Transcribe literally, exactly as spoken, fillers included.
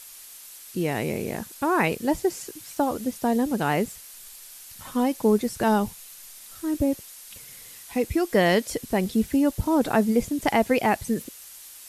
Yeah, yeah, yeah. All right, let's just start with this dilemma, guys. Hi, gorgeous girl. Hi, babe. Hope you're good. Thank you for your pod. I've listened to every ep since